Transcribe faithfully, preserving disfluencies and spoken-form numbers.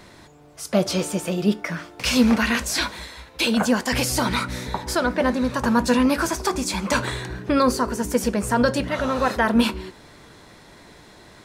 Specie se sei ricco. Che imbarazzo. Che idiota che sono. Sono appena diventata maggiorenne. Cosa sto dicendo? Non so cosa stessi pensando. Ti prego, non guardarmi.